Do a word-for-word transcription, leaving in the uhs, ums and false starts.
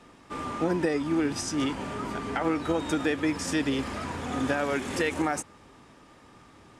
One day you will see, I will go to the big city and I will take my